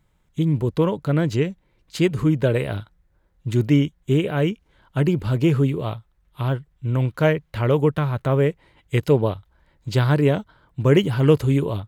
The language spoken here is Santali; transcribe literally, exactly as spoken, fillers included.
ᱤᱧ ᱵᱚᱛᱚᱨᱚᱜ ᱠᱟᱱᱟ ᱡᱮ ᱪᱮᱫ ᱦᱩᱭ ᱫᱟᱲᱮᱭᱟᱜᱼᱟ ᱡᱩᱫᱤ ᱮ ᱟᱭ ᱟᱹᱰᱤ ᱵᱷᱟᱜᱮ ᱦᱩᱭᱩᱜᱼᱟ ᱟᱨ ᱱᱚᱝᱠᱟᱭ ᱴᱷᱟᱲᱚᱜᱚᱴᱟ ᱦᱟᱛᱟᱣᱮ ᱮᱛᱚᱦᱚᱵᱟ ᱡᱟᱦᱟ ᱨᱮᱭᱟᱜ ᱵᱟᱹᱲᱤᱡ ᱦᱟᱞᱚᱛ ᱦᱩᱭᱩᱜᱼᱟ ᱾